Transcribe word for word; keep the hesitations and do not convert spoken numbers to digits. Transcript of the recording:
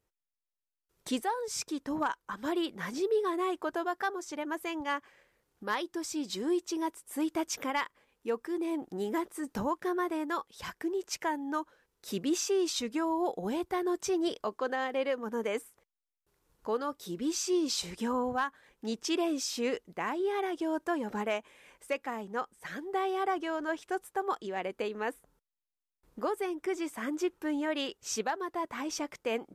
起算式とはあまり馴染みがない言葉かもしれませんが、毎年じゅういちがつついたちから翌年にがつとおかまでのひゃくにちかんの厳しい修行を終えた後に行われるものです。この厳しい修行は日蓮宗大荒行と呼ばれ、世界の三大荒行の一つとも言われています。ごぜんくじさんじゅっぷんより柴又帝釈天